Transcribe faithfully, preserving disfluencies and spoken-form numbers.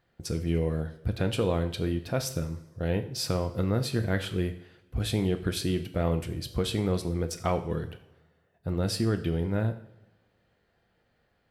of your potential are until you test them, right? So unless you're actually pushing your perceived boundaries, pushing those limits outward, unless you are doing that,